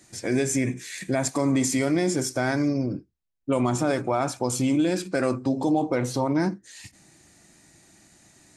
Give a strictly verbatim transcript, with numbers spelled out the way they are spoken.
Es decir, las condiciones están lo más adecuadas posibles, pero tú como persona